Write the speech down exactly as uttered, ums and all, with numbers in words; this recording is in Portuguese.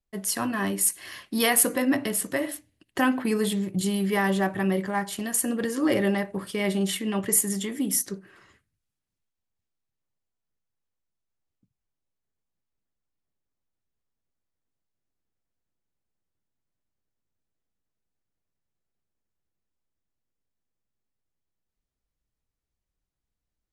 Adicionais. E é super, é super tranquilo de, de viajar para América Latina sendo brasileira, né? Porque a gente não precisa de visto.